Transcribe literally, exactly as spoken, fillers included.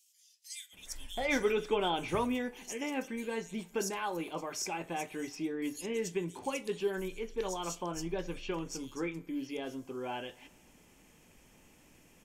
Hey everybody, what's going on? Jerome here, and today I have for you guys the finale of our Sky Factory series, and it has been quite the journey. It's been a lot of fun, and you guys have shown some great enthusiasm throughout it.